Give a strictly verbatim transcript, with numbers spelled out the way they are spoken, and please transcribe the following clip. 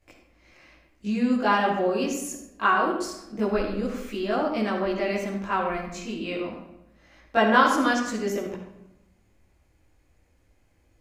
You gotta voice out the way you feel in a way that is empowering to you, but not so much to disempower.